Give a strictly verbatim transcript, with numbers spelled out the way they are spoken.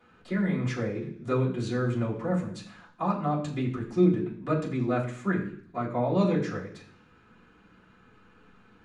Carrying trade, though it deserves no preference, ought not to be precluded, but to be left free, like all other trades.